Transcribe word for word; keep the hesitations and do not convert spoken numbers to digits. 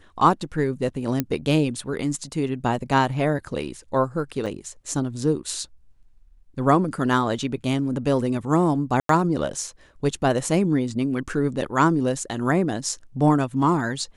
ought to prove that the Olympic Games were instituted by the god Heracles, or Hercules, son of Zeus. The Roman chronology began with the building of Rome by Romulus, which by the same reasoning would prove that Romulus and Remus, born of Mars,